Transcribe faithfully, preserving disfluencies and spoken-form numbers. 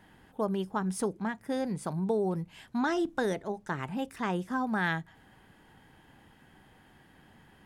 ครัวมีความสุขมากขึ้นสมบูรณ์ไม่เปิดโอกาสให้ใครเข้ามา